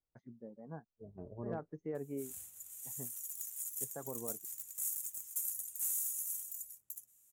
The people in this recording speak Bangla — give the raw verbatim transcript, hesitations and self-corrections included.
আসিফ দেয়, তাই না? হ্যাঁ, হ্যাঁ, তাই ওখানে ভাবতেছি আর কি। চেষ্টা করবো আর কি।